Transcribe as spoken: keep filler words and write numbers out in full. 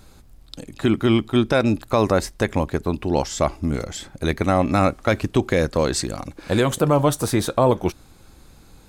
Kyllä, kyllä, kyllä tämän kaltaiset teknologiat on tulossa myös. Eli nämä, on, nämä kaikki tukee toisiaan. Eli onko tämä vasta siis alku?